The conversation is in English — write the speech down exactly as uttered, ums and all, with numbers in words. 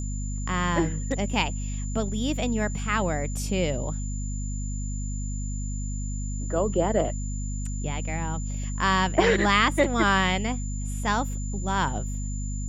Um, okay. Believe in your power to. Go get it. Yeah, girl. Um, and last one, self-love.